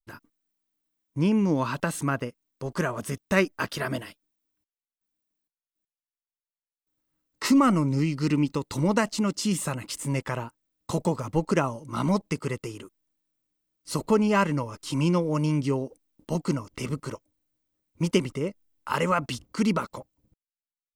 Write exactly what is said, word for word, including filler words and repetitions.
だ。任務を果たすまで僕らは絶対諦めない。クマのぬいぐるみと友達の小さなキツネからココが僕らを守ってくれている。そこにあるのは君のお人形、僕の手袋。見てみて、あれはびっくり箱。